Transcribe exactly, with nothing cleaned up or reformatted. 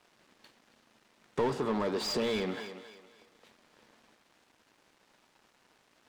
Both of them are the same.